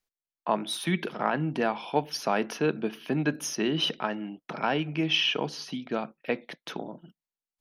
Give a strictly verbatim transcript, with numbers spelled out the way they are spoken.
Am Südrand der Hofseite befindet sich ein dreigeschossiger Eckturm.